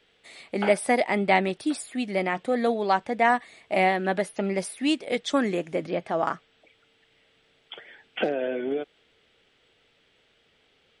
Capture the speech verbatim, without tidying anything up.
لەسەر ئەندامێتی سوید لە ناتۆ لە وڵاتەدا مەبەستم لە سوید چۆن لێک دەدرێتەوە؟